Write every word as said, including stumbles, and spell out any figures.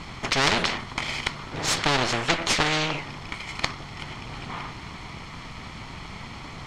Okay. Spells of victory.